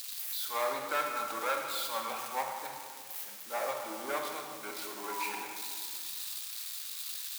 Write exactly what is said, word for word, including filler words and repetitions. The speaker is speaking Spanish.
Su hábitat natural son los bosques templados lluviosos del sur de Chile.